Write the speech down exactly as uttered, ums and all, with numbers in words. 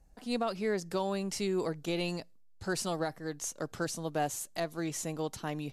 Talking about here is going to or getting personal records or personal bests every single time you